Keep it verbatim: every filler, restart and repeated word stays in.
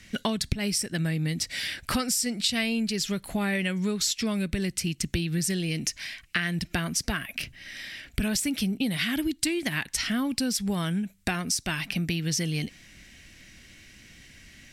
an odd place at the moment. Constant change is requiring a real strong ability to be resilient and bounce back. But I was thinking, you know, how do we do that? How does one bounce back and be resilient?